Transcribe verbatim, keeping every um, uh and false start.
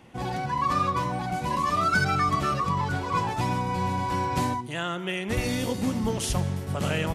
Y a un menhir au bout de mon champ, faudrait en